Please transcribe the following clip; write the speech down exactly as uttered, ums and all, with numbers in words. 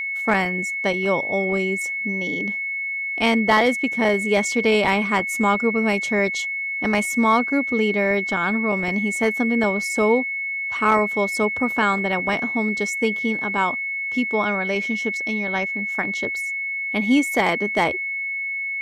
friends that you'll always need. And that is because yesterday I had small group with my church, and my small group leader, John Roman, he said something that was so powerful, so profound, that I went home just thinking about people and relationships in your life and friendships. And he said that